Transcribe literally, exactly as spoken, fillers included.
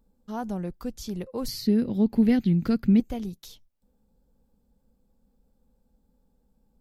dans le cotyle osseux recouvert d'une coque métallique.